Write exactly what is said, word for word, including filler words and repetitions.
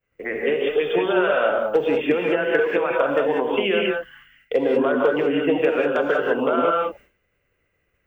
Eh, es, es una posición ya creo que bastante conocida. En el marco ellos dicen que renta personal,